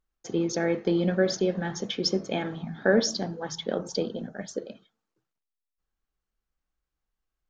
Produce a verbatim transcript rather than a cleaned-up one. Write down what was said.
Universities are the University of Massachusetts Amherst and Westfield State University.